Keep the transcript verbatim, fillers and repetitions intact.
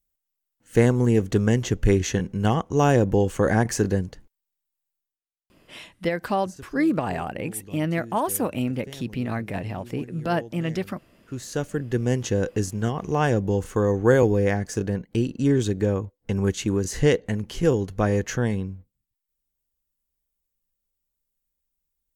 Family of dementia patient not liable for accident. They're called prebiotics, and they're also aimed at keeping our gut healthy, but in a different way. Who suffered dementia is not liable for a railway accident eight years ago in which he was hit and killed by a train.